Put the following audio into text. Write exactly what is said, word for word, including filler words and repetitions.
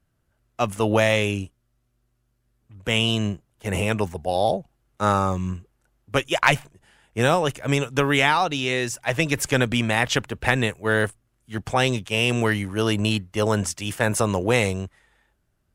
of the way Bane can handle the ball. Um, but yeah, I, you know, like, I mean, the reality is I think it's going to be matchup dependent, where if you're playing a game where you really need Dillon's defense on the wing,